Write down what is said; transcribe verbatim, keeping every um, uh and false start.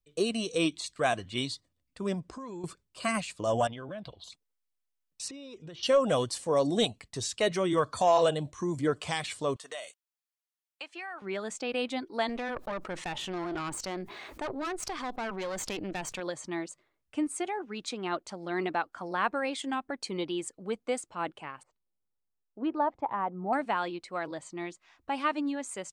eighty-eight strategies to improve cash flow on your rentals. See the show notes for a link to schedule your call and improve your cash flow today. If you're a real estate agent, lender, or professional in Austin that wants to help our real estate investor listeners, consider reaching out to learn about collaboration opportunities with this podcast. We'd love to add more value to our listeners by having you assist